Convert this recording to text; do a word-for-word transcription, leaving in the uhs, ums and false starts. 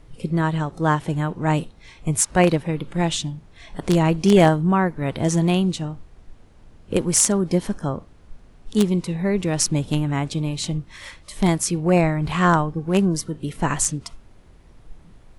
He could not help laughing outright, in spite of her depression, at the idea of Margaret as an angel. It was so difficult, even to her dressmaking imagination, to fancy where and how the wings would be fastened.